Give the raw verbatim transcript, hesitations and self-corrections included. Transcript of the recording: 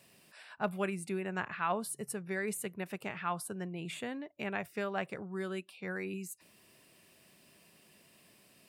of what he's doing in that house. It's a very significant house in the nation. And I feel like it really carries